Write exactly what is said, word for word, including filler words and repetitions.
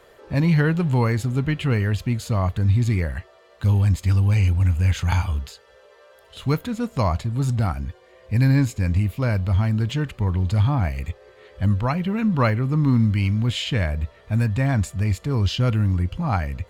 And he heard the voice of the betrayer speak soft in his ear. "Go and steal away one of their shrouds." Swift as a thought, it was done. In an instant he fled behind the church portal to hide. And brighter and brighter the moonbeam was shed, and the dance they still shudderingly plied.